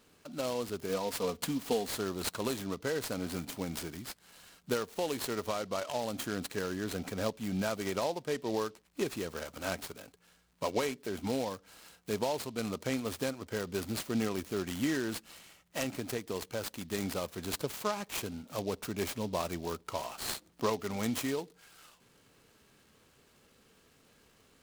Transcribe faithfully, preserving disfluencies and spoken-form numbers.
knows that they also have two full-service collision repair centers in the Twin Cities. They're fully certified by all insurance carriers and can help you navigate all the paperwork if you ever have an accident. But wait, there's more. They've also been in the paintless dent repair business for nearly thirty years and can take those pesky dings out for just a fraction of what traditional bodywork costs. Broken windshield?